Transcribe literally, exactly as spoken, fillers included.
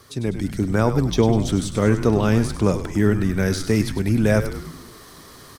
Because Melvin Jones, who started the Lions Club here in the United States, when he left,